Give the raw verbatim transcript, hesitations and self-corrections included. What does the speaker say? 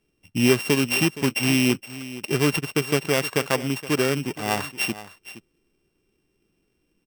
E eu sou do tipo de... Eu sou do tipo de pessoa que eu acho que eu acabo misturando a arte